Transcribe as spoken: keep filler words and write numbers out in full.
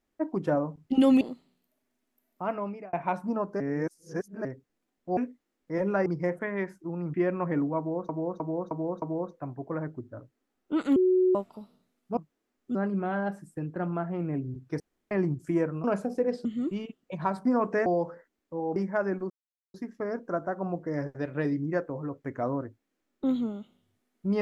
¿Has escuchado? No, mi... Ah, no, mira, Hasbin Hotel es, es, es la, mi jefe es un infierno, el a vos, a vos, a vos, a vos, a vos, tampoco las he escuchado. Mm -mm. Poco. No, son animadas, se centran más en el, que es el infierno. No, es hacer eso. Uh -huh. Y en Hasbin Hotel, o, o hija de Lucifer, trata como que de redimir a todos los pecadores. Uh -huh.